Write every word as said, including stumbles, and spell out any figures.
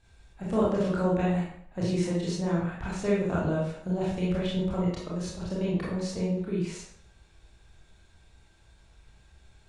I thought the Vauxhall Bear, as you said just now, had passed over that love and left the impression upon it of a spot of ink or a stain of grease.